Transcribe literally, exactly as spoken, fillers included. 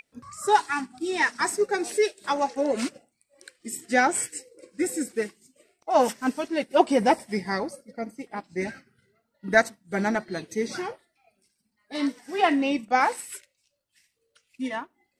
So I'm here. As you can see, our home is just, this is the, oh, unfortunately, okay, that's the house. You can see up there, that banana plantation. And we are neighbors here.